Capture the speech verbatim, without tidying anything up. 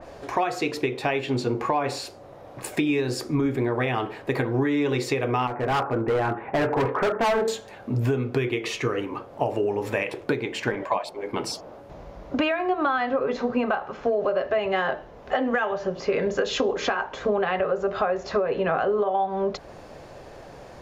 Price expectations and price fears moving around that can really set a market up and down. And of course, cryptos, the big extreme of all of that, big extreme price movements. Bearing in mind what we were talking about before with it being a, in relative terms, a short, sharp tornado as opposed to a, you know, a long